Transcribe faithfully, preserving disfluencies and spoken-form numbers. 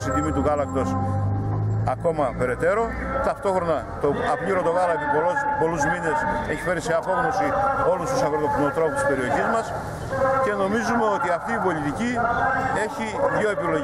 Η τιμή του γάλακτος ακόμα περαιτέρω. Ταυτόχρονα το απλήρωτο γάλα επί πολλούς, πολλούς μήνες έχει φέρει σε απόγνωση όλους τους αγροτοκτηνοτρόφους της περιοχής μας και νομίζουμε ότι αυτή η πολιτική έχει δύο επιλογές.